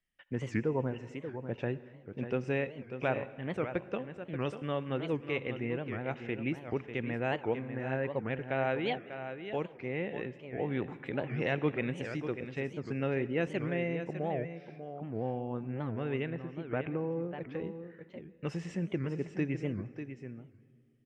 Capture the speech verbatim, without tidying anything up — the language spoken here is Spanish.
necesito comer, ¿cachai? Entonces, claro, en ese aspecto, no, no, no digo que el dinero me haga feliz porque me da, com- me da de comer cada día, porque es obvio que no- es algo que necesito, ¿cachai? Entonces no debería hacerme como, como, no, no debería necesitarlo, ¿cachai? No sé si se entiende lo que te estoy diciendo.